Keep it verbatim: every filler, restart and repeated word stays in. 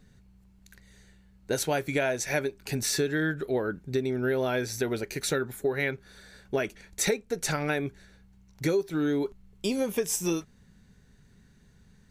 That's why if you guys haven't considered or didn't even realize there was a Kickstarter beforehand, like, take the time, go through, even if it's the